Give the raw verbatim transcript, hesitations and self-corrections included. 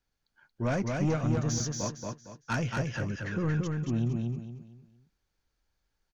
Right, right here on this spot, I had a recurrent dream